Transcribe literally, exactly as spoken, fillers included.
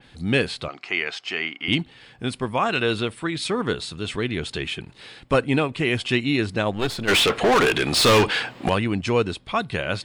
missed on K S J E, and it's provided as a free service of this radio station. But, you know, K S J E is now listener-supported, and so while you enjoy this podcast,